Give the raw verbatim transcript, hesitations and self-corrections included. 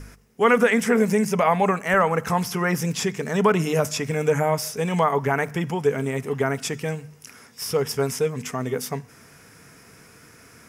One of the interesting things about our modern era when it comes to raising chicken, anybody here has chicken in their house? Any of my organic people, they only eat organic chicken? It's so expensive, I'm trying to get some.